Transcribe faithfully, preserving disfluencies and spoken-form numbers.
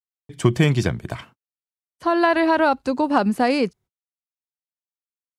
조태인 기자입니다. 설날을 하루 앞두고 밤사이